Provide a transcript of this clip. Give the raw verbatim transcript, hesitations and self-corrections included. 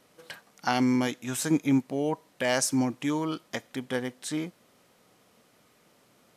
I'm using import dash module Active Directory.